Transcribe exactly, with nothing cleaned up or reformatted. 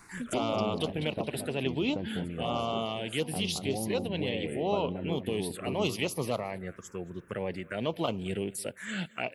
А, тот пример, который сказали вы, а, геодезическое исследование, его, ну, то есть оно известно заранее, то, что его будут проводить, да, оно планируется. А